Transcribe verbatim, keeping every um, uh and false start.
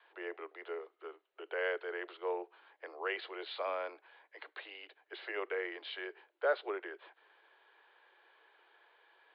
be able to be the, the, the dad that able to go and race with his son and compete, his field day and shit. That's what it is.